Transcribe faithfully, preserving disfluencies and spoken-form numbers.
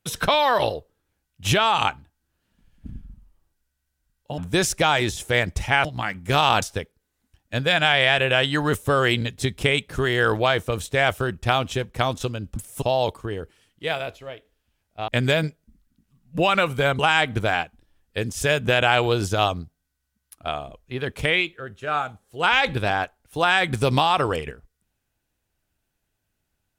Carl, John. Oh, this guy is fantastic. Oh, my God. And then I added, uh, you're referring to Kate Creer, wife of Stafford Township Councilman Paul Creer. Yeah, that's right. Uh, and then one of them flagged that and said that I was um, uh, either Kate or John flagged that, flagged the moderator.